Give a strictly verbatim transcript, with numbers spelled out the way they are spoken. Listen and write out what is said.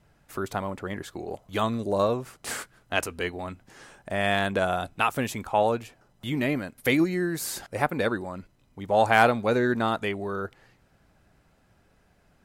First time I went to Ranger School. Young love, that's a big one. And uh, not finishing college, you name it. Failures, they happen to everyone. We've all had them, whether or not they were